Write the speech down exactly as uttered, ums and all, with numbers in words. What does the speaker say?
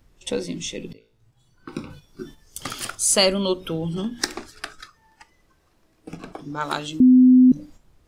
Deixa eu ver o cheiro dele. Sérum noturno. Embalagem.